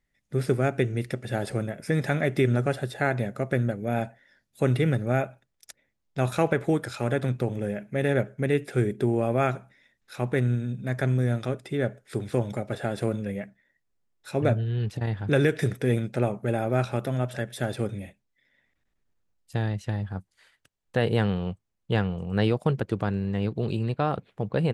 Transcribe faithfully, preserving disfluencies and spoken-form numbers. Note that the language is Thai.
รู้สึกว่าเป็นมิตรกับประชาชนอ่ะซึ่งทั้งไอติมแล้วก็ชาติชาติเนี่ยก็เป็นแบบว่าคนที่เหมือนว่าเราเข้าไปพูดกับเขาได้ตรงๆเลยอ่ะไม่ได้แบบไม่ได้ถือตัวว่าเขาเป็นนักการเมืองเขาที่แบบสูงส่งกว่าประชาชนอะไรเงี้ยเขาอืแบบมใช่ครับระลึกถึงตัวเองตลอดเวลาว่าเขาต้องรับใช้ประชาชนไงใช่ใช่ครับแต่อย่างอย่างนายกคนปัจจุบันนายกอุ๊งอิงนี่ก็ผมก็เห็น